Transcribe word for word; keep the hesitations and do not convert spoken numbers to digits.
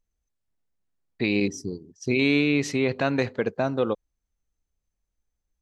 Sí, sí, sí, sí, están despertando los...